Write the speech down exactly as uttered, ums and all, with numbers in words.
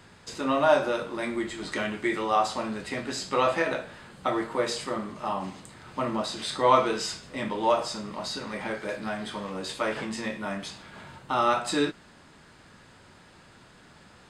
And I know the language was going to be the last one in the Tempest, but I've had a, a request from um, one of my subscribers, Amber Lights, and I certainly hope that name's one of those fake internet names, uh, to